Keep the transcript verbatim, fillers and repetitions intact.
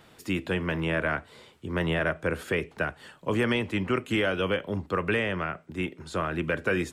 gestito in maniera in maniera perfetta. Ovviamente in Turchia, dove un problema di insomma, libertà di